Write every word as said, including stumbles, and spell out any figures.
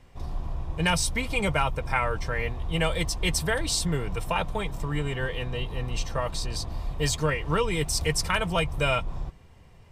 And now speaking about the powertrain, you know, it's it's very smooth. The five point three liter in the in these trucks is is great. Really, it's it's kind of like the